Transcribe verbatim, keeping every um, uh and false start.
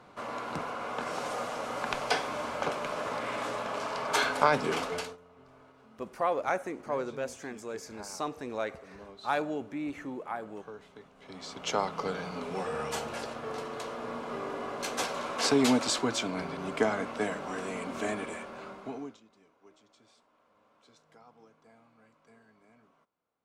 I do. But probably, I think probably the best translation is something like, I will be who I will. Perfect piece of chocolate in the world. Say you went to Switzerland and you got it there where they invented it. What would you do? Would you just, just gobble it down right there and then?